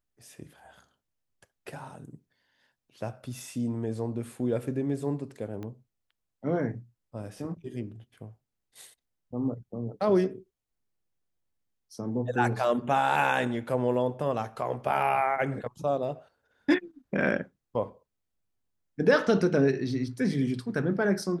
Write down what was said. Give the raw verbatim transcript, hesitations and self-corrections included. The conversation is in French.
C'est frère. Calme. La piscine, maison de fou. Il a fait des maisons d'hôtes carrément. Ah ouais, Ouais, c'est putain, terrible, tu vois. pas mal, pas mal. Ah oui. C'est un bon Et la pays. campagne, comme on l'entend, la campagne, comme ça, là. Euh, Bon. D'ailleurs, toi, toi, t'as- j'ai- tu sais, je, je trouve que tu n'as même pas l'accent